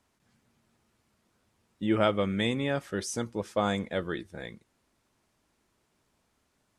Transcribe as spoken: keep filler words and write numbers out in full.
You have a mania for simplifying everything.